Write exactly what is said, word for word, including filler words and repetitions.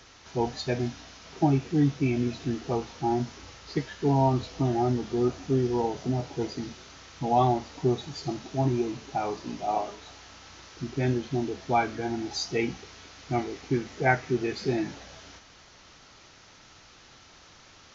folks, seven twenty-three p m Eastern Coast Time. Six furlong sprint on the dirt, three rolls, enough placing allowance close to some twenty-eight thousand dollars. Contenders number five, Venomous State, number two, Factor This In.